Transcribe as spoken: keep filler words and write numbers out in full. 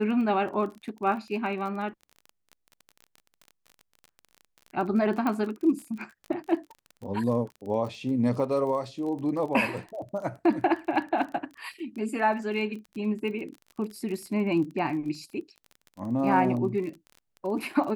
durum da var. Orada çok vahşi hayvanlar. Ya bunlara da hazırlıklı mısın? Vallahi vahşi ne kadar vahşi olduğuna bağlı. Mesela biz oraya gittiğimizde bir kurt sürüsüne denk gelmiştik. Yani Ana o gün o, o